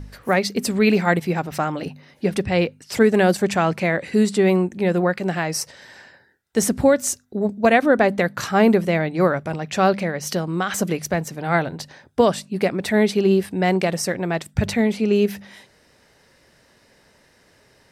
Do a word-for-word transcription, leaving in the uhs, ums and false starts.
right? It's really hard if you have a family. You have to pay through the nose for childcare. Who's doing, you know, the work in the house? The supports, whatever about, they're kind of there in Europe, and like childcare is still massively expensive in Ireland. But you get maternity leave, men get a certain amount of paternity leave.